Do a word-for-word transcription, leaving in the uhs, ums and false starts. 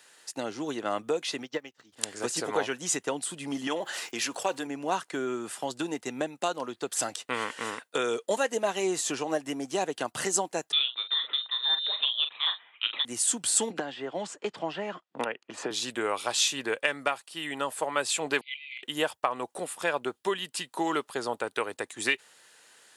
C'était un jour où il y avait un bug chez Médiamétrie. Exactement. Voici pourquoi je le dis, c'était en dessous du million. Et je crois de mémoire que France deux n'était même pas dans le top cinq. Mmh, mmh. Euh, on va démarrer ce journal des médias avec un présentateur. Des soupçons d'ingérence étrangère. Oui, il s'agit de Rachid Mbarki, une information dévoilée hier par nos confrères de Politico. Le présentateur est accusé